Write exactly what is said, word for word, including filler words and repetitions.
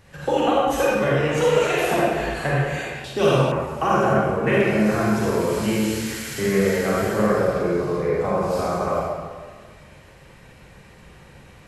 こうなっちゃうからね、そうですでは、新たなね、館長に、えー、なってこられたということで、川本さんから